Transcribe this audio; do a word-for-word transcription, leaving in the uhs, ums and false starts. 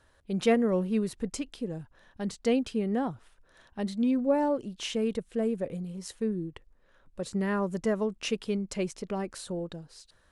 In general he was particular and dainty enough, and knew well each shade of flavour in his food, but now the devilled chicken tasted like sawdust.